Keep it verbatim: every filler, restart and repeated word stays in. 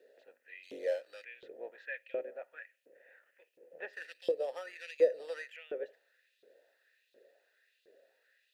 of the uh, lorries will be safeguarded that way. But this is the point though, how are you going to get lorry drivers